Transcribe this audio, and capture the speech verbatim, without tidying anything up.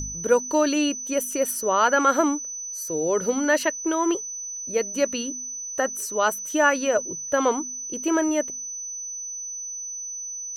Broccoli इत्यस्य स्वादमहं सोढुं न शक्नोमि, यद्यपि तत् स्वास्थ्याय उत्तमम् इति मन्यते।